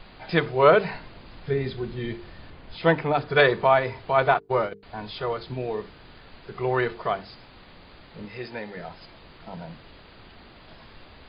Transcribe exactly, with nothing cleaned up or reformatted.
active word. Please would you strengthen us today by, by that word and show us more of the glory of Christ. In his name we ask. Amen.